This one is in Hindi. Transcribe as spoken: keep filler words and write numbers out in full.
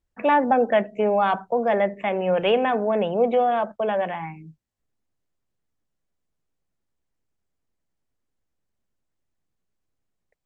क्लास बंक करती हूँ, आपको गलत फहमी हो रही है, मैं वो नहीं हूँ जो आपको लग रहा है।